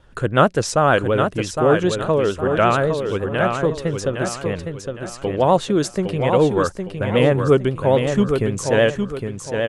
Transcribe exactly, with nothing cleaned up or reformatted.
Could not decide Could whether not these decide gorgeous whether colors were dyes or the natural tints of the skin. But while she was thinking it over, the man who had been called Chupkin said,